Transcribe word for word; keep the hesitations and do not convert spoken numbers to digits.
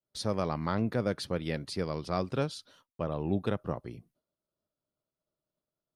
queixar-se de la manca d'experiència dels altres per al lucre propi.